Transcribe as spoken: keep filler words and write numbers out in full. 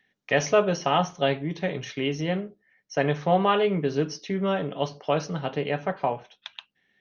Gessler besaß drei Güter in Schlesien, seine vormaligen Besitztümer in Ostpreußen hatte er verkauft.